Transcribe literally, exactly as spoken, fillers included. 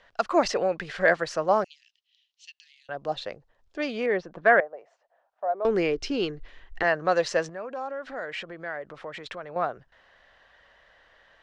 Of course it won't be for ever so long yet, said Diana, blushing. Three years at the very least, for I'm only eighteen, and mother says no daughter of hers shall be married before she's twenty-one.